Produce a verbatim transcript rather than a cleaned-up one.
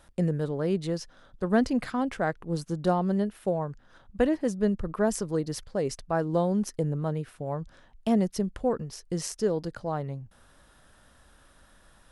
In the Middle Ages, the renting contract was the dominant form, but it has been progressively displaced by loans in the money form, and its importance is still declining.